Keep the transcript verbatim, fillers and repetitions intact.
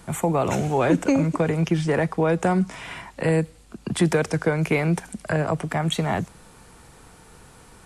fogalom volt, amikor én kisgyerek voltam. Csütörtökönként apukám csinált